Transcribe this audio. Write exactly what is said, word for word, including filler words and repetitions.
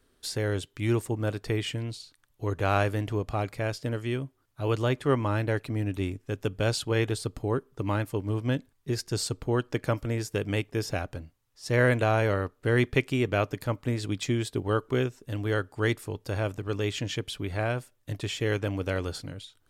Sarah's beautiful meditations or dive into a podcast interview, I would like to remind our community that the best way to support the mindful movement is to support the companies that make this happen. Sarah and I are very picky about the companies we choose to work with, and we are grateful to have the relationships we have and to share them with our listeners.